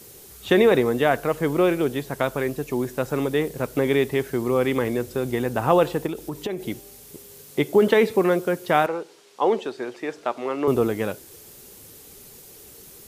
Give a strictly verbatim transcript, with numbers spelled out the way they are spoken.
शनिवारी म्हणजे अठरा फेब्रुवारी रोजी सकाळपर्यंतच्या चोवीस तासांमध्ये रत्नागिरी येथे फेब्रुवारी महिन्याचं गेल्या दहा वर्षातील उच्चांकी एकोणचाळीस पूर्णांक चार अंश सेल्सिअस तापमान नोंदवलं गेलं.